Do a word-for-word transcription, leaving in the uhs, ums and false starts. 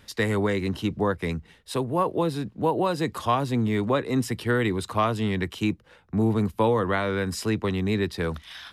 stay awake and keep working. So what was it, what was it causing you, what insecurity was causing you to keep moving forward rather than sleep when you needed to?